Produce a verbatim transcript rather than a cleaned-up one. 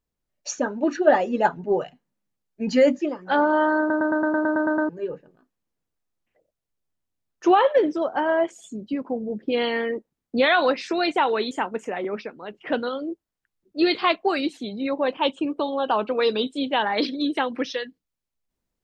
想不出来一两部哎，你觉得近两年呃的有什么？专门做呃喜剧恐怖片？你要让我说一下，我一想不起来有什么，可能因为太过于喜剧或者太轻松了，导致我也没记下来，印象不深。